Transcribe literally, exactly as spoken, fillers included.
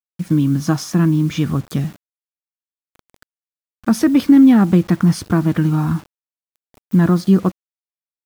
v mým zasraným životě. Asi bych neměla být tak nespravedlivá. Na rozdíl od